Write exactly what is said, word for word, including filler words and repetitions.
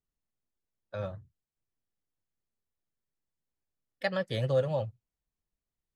Ờ, cách nói chuyện tôi đúng không?